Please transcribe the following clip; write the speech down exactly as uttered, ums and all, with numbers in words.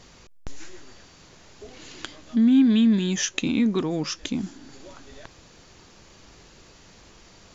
мимимишки игрушки